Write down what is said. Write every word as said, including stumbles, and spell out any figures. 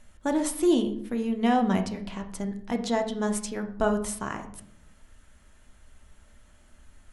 Let us see, for you know, my dear captain, a judge must hear both sides.